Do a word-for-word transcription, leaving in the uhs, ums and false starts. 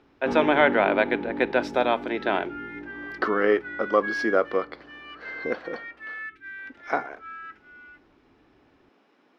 That's on my hard drive. I could I could dust that off anytime. Great. I'd love to see that book. uh,